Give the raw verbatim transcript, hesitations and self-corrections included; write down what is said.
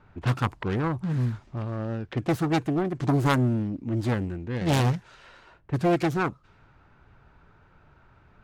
안타깝고요. 음. 어, 그때 소개했던 건 이제 부동산 문제였는데 네. 대통령께서